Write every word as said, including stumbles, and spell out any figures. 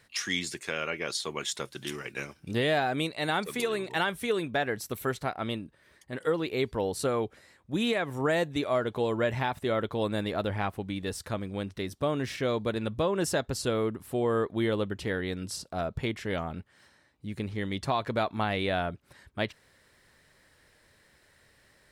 trees to cut. I got so much stuff to do right now. Yeah, I mean, and I'm feeling and I'm feeling better. It's the first time. I mean, in early April. So we have read the article, or read half the article, and then the other half will be this coming Wednesday's bonus show. But in the bonus episode for We Are Libertarians uh, Patreon, you can hear me talk about my uh, my.